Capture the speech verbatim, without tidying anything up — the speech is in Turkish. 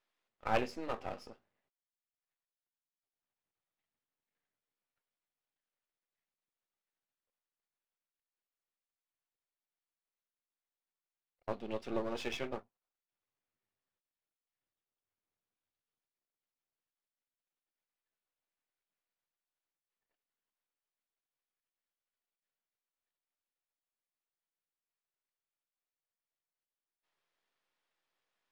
Ailesinin hatası. Adını hatırlamana şaşırdım.